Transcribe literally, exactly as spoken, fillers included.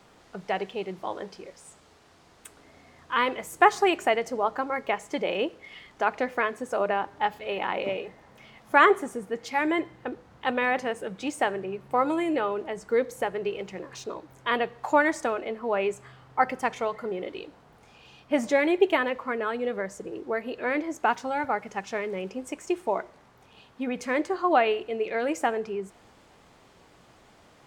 of dedicated volunteers. I'm especially excited to welcome our guest today, Doctor Francis Oda, F A I A. Francis is the Chairman Emeritus of G seventy, formerly known as Group seventy International, and a cornerstone in Hawaii's architectural community. His journey began at Cornell University, where he earned his Bachelor of Architecture in nineteen sixty-four. He returned to Hawaii in the early seventies